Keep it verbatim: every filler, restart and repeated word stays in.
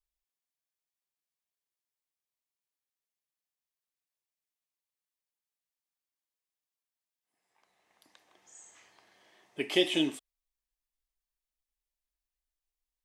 The kitchen